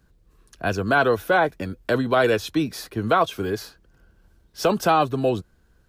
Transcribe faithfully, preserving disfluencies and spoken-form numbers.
As a matter of fact, and everybody that speaks can vouch for this, sometimes the most